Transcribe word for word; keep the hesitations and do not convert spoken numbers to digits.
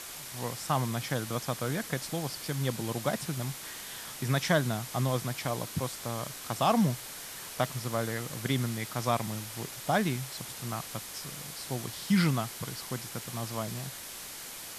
в самом начале двадцатого века это слово совсем не было ругательным. Изначально оно означало просто казарму, так называли временные казармы в Италии. Собственно, от слова «хижина» происходит это название.